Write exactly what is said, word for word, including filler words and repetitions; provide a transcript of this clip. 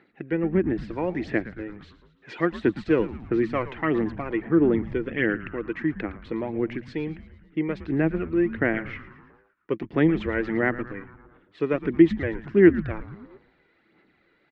had been a witness of all these happenings. His heart stood still as he saw Tarzan's body hurtling through the air toward the treetops among which it seemed he must inevitably crash. But the plane was rising rapidly, so that the beast-man cleared the top